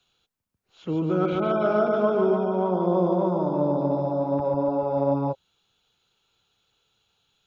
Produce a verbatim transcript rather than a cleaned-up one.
Subhanallah.